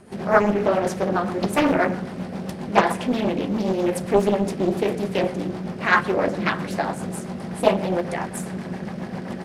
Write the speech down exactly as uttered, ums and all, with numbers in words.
or only bonus for the month of December, that's community, meaning it's presumed to be fifty-fifty, half yours and half your spouse's. Same thing with debts.